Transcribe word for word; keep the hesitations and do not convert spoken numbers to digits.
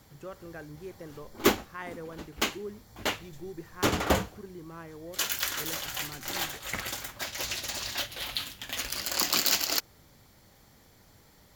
jotgal jiyeten ɗo hayre wande ko ɗoli ɗi goobi ha kurli maayo woto e less asman ɗumde